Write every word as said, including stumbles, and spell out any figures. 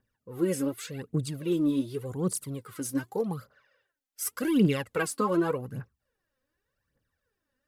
вызвавшее удивление его родственников и знакомых, скрыли от простого народа.